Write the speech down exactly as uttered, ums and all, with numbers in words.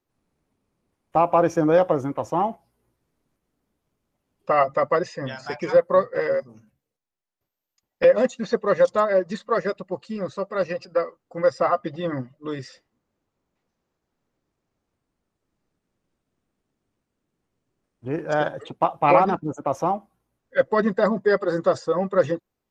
Está aparecendo aí a apresentação? Tá, tá aparecendo. Já Se você quiser... Pro, é, é, antes de você projetar, é, desprojeta um pouquinho, só para a gente dar, conversar rapidinho, Luiz. De, é, de parar na apresentação? É, pode interromper a apresentação para a gente